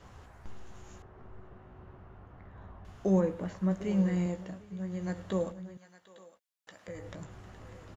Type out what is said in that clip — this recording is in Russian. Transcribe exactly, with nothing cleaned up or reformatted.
ой посмотри на это но не на то это